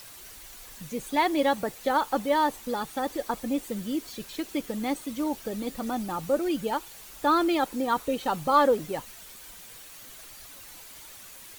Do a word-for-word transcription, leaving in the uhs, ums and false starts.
जिसलै मेरा बच्चा अभ्यास क्लासा च अपने संगीत शिक्षक दे कन्नै सैह्योग करने थमां नाबर होई गेआ तां में अपने आपे शा बाह्‌र होई गेआ।